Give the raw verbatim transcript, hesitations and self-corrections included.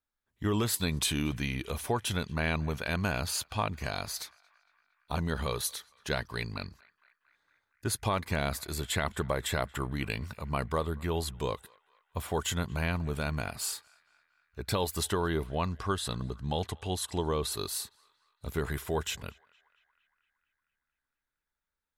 You're listening to the A Fortunate Man with M S podcast. I'm your host, Jack Greenman. This podcast is a chapter-by-chapter reading of my brother Gil's book, A Fortunate Man with M S. It tells the story of one person with multiple sclerosis, a very fortunate.